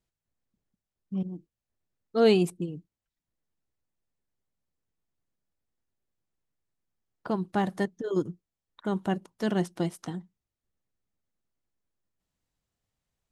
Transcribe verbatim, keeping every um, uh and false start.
Mm. Uy, sí, comparto tu, comparto tu respuesta.